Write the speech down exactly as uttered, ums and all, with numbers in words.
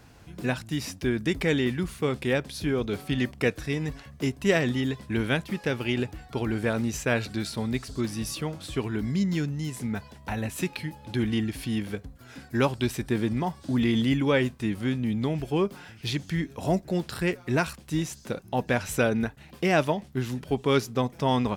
L'artiste décalé, loufoque et absurde Philippe Catherine était à Lille le vingt-huit avril pour le vernissage de son exposition sur le mignonisme à la Sécu de Lille-Fives. Lors de cet événement, où les Lillois étaient venus nombreux, j'ai pu rencontrer l'artiste en personne. Et avant, je vous propose d'entendre